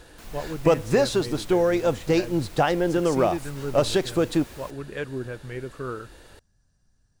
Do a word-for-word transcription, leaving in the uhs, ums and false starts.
But this is the story of Dayton's diamond in the rough, a six foot two. What would Edward have made of her?